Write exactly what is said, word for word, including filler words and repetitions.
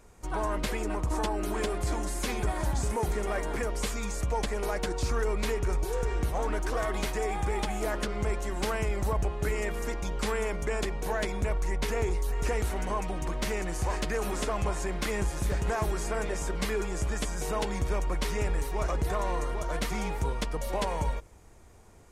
Barn Beamer, chrome wheel, two-seater. Smoking like Pimp C, spoken like a trill nigga. On a cloudy day, baby, I can make it rain. Rubber band, fifty grand, bet it brighten up your day. Came from humble beginnings, then was Hummers and Benzes. Now it's hundreds of millions, this is only the beginning. A dawn, a diva, the bomb.